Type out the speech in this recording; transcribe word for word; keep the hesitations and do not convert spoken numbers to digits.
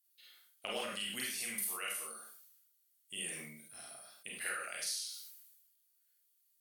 I want to be with him forever in uh, in paradise.